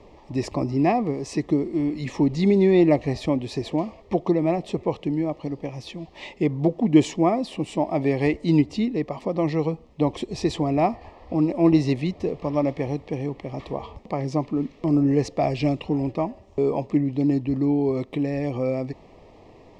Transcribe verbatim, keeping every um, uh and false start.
des Scandinaves, c'est qu'il euh, faut diminuer l'agression de ces soins pour que le malade se porte mieux après l'opération. Et beaucoup de soins se sont avérés inutiles et parfois dangereux. Donc ces soins-là, on, on les évite pendant la période périopératoire. Par exemple, on ne le laisse pas à jeun trop longtemps. Euh, on peut lui donner de l'eau claire euh, avec